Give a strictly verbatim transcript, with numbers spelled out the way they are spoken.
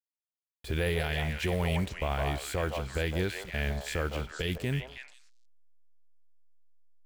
Today I am joined by Sergeant Vegas and Sergeant Bacon.